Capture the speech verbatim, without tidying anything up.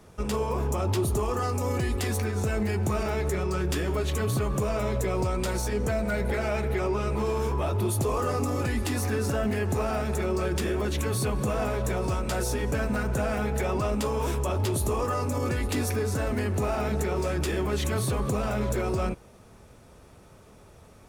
По ту сторону реки слезами плакала, девочка все плакала, на себя накаркала. Ну, по ту сторону реки слезами плакала, девочка все плакала, на себя натакала. Ну, по ту сторону реки слезами плакала, девочка все плакала.